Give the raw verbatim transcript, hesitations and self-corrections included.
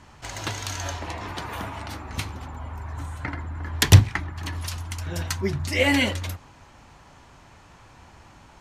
We did it!